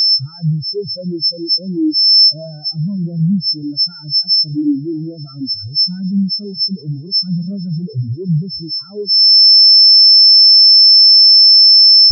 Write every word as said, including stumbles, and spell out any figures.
هذه شوف أني أني أظن ورئيسي اللي قاعد أكثر من النيابة متاعي قاعد نصلح في الأمور قاعد نراجع في الأمور باش نحاول